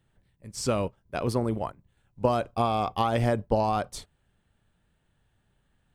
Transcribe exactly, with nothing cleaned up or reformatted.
And so that was only one. But uh, I had bought